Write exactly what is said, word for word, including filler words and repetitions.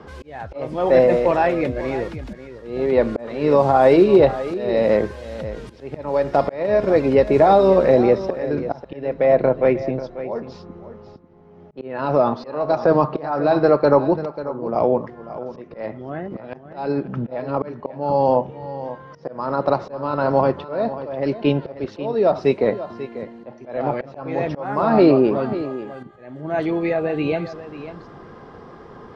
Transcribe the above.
Ya, todos los nuevos que estén por ahí, bienvenidos. Sí, bienvenidos ahí. Este, Rige noventa P R, Guille Tirado, Eliezer aquí de P R Racing Sports. Y nada, nosotros lo que hacemos aquí es hablar de lo que nos gusta, de lo que nos Fórmula uno. Así que vean a ver cómo semana tras semana hemos hecho esto. Es el quinto episodio, así que esperemos que sean muchos más. Y tenemos una lluvia de D Ms.